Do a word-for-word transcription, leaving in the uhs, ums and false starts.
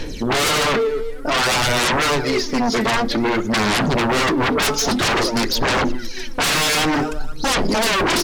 where, uh, where these things are going to move now. You know, where, what's the next move? Um, but, you know,